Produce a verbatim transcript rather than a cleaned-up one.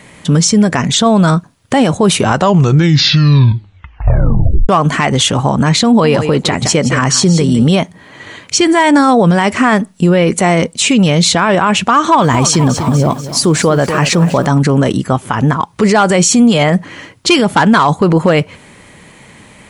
什么新的感受呢？但也或许啊，当我们的内心状态的时候，那生活也会展现它新的一面。现在呢，我们来看一位在去年十二月二十八号来信的朋友诉说的他生活当中的一个烦恼，不知道在新年这个烦恼会不会